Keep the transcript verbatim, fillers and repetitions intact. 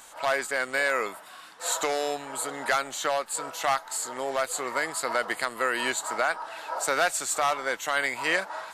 plays down there of storms and gunshots and trucks and all that sort of thing, so they become very used to that. So that's the start of their training here.